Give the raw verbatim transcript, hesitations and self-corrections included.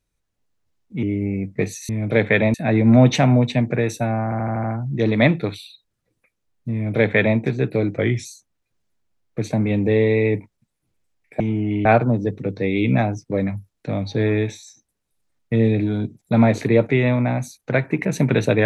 Y pues en referencia, hay mucha, mucha empresa de alimentos, eh, referentes de todo el país. Pues también de carnes, de proteínas, bueno, entonces el- la maestría pide unas prácticas empresariales